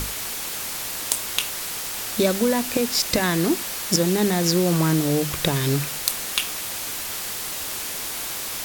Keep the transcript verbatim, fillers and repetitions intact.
yagulako ekitaano zonna naziwa omwana ow'okutaano.